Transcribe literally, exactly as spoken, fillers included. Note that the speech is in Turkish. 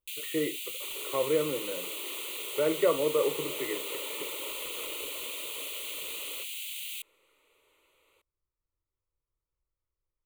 şey kavrayamıyorum yani. Belki ama o da okudukça gelecek.